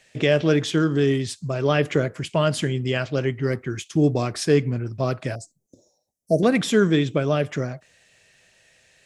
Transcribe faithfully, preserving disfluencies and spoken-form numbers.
Athletic Surveys by Lifetrack for sponsoring the Athletic Director's Toolbox segment of the podcast. Athletic Surveys by Lifetrack